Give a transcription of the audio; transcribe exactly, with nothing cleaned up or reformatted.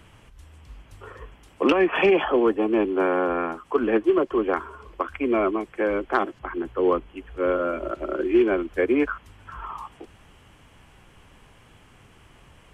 والله صحيح، هو جمال كل هزيمة توجع. بقينا ما تعرف احنا توا كيف جينا للتاريخ